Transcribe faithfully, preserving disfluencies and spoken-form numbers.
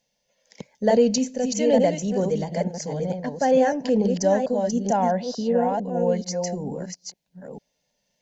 La registrazione dal vivo della canzone appare anche nel gioco Guitar Hero World Tour.